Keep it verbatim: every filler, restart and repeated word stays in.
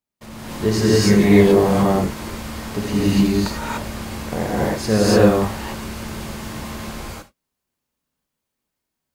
This is your view on the fuse. Alright, so... so